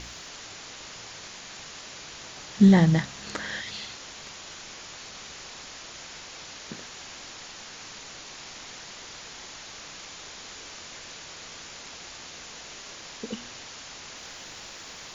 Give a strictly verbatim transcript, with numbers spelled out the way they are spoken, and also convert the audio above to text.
Lana.